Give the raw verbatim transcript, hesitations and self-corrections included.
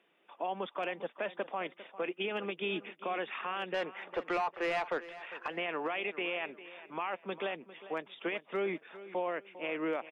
almost got into special point, but Eamon McGee got his hand in to block the effort, and then right at the end Mark McGlynn went straight through for a Rua.